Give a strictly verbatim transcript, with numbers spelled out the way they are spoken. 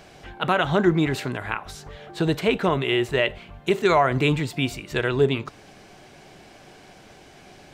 about one hundred meters from their house. So the take home is that if there are endangered species that are living